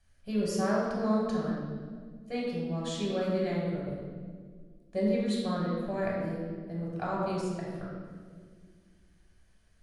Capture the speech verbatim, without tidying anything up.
He was silent a long time, thinking while she waited angrily. Then he responded quietly and with obvious effort.